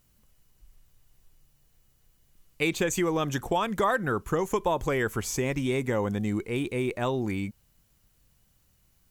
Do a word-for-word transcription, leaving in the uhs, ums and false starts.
H S U alum Jaquan Gardner, pro football player for San Diego in the new A A L League.